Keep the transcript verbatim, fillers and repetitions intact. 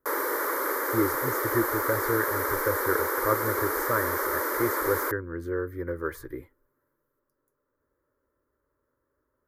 He is Institute Professor and Professor of Cognitive Science at Case Western Reserve University.